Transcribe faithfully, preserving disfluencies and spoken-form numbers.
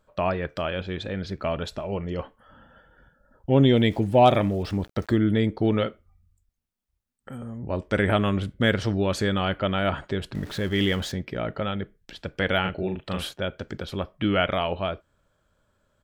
ajetaan ja siis ensi kaudesta on jo, on jo niin kuin varmuus, mutta kyllä niin kuin Valtterihan on sitten Mersu-vuosien aikana ja tietysti miksei Williamsinkin aikana niin sitä perään kuuluttanut sitä, että pitäisi olla työrauha.